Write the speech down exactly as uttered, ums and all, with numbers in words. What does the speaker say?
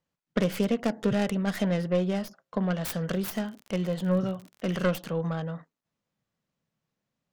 Prefiere capturar imágenes bellas como la sonrisa, el desnudo, el rostro humano.